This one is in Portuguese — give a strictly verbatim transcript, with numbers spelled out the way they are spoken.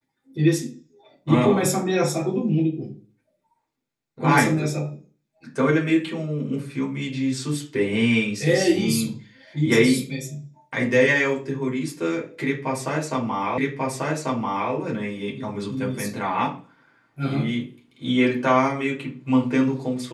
Entendeu? E ah. começa a ameaçar todo mundo, pô. Começa ah, a ameaçar. Então ele é meio que um, um filme de suspense, é assim. Isso. E isso, aí suspense. A ideia é o terrorista querer passar essa mala, querer passar essa mala, né? E ao mesmo tempo isso. entrar. Uhum. E, e ele tá meio que mantendo como se